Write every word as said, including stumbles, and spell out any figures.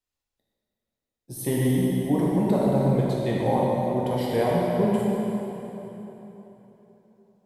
Selim wurde unter anderem mit den Orden Roter Stern und